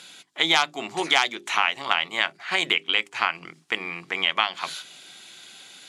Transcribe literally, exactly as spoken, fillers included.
ไอยากลุ่มพวกยาหยุดถ่ายทั้งหลายเนี่ยให้เด็กเล็กทานเป็นเป็นไงบ้างครับ